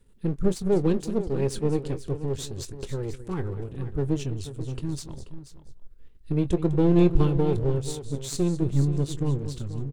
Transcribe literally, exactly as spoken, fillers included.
And Percival went to the place where they kept the horses that carried firewood and provisions for the castle. And he took a bony piebald horse, which seemed to him the strongest of them,